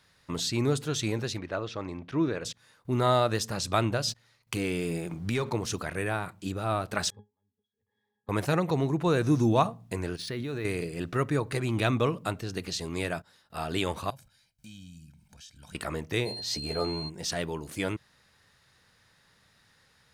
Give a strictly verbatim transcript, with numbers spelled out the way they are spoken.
Si nuestros siguientes invitados son Intruders, una de estas bandas que vio como su carrera iba tras. Comenzaron como un grupo de doo-wah en el sello del propio Kevin Gamble antes de que se uniera a Leon Huff y, pues, lógicamente, siguieron esa evolución.